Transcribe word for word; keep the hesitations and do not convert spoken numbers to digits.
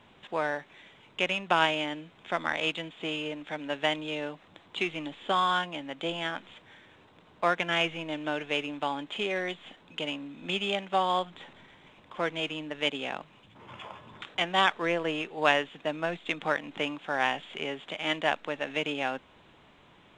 for getting buy-in from our agency and from the venue, choosing a song and the dance, organizing and motivating volunteers, getting media involved, coordinating the video. And that really was the most important thing for us, is to end up with a video